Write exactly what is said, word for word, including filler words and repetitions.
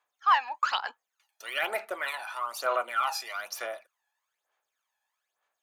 Hae mukaan. Tuo jännittäminenhän on sellainen asia, että se